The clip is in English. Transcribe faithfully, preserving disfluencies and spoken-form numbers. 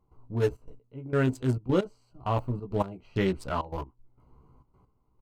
with Ignorance is Bliss off of the Blank Shapes album.